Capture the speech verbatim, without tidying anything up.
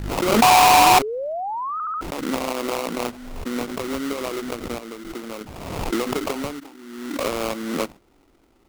No, no, no, no estoy viendo la luz nacional del túnel. Lo que toman, eh,